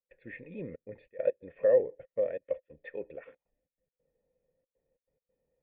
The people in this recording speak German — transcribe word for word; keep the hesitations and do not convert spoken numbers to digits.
zwischen ihm und der alten Frau war einfach zum Totlachen.